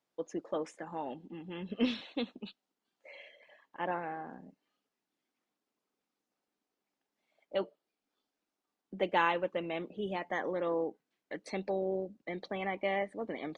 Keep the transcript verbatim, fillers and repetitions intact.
too close to home. Mm-hmm. I don't. It, the guy with the mem, he had that little a temple implant, I guess. It wasn't an